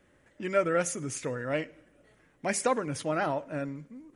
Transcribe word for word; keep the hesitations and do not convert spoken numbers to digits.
You know the rest of the story, right? My stubbornness won out, and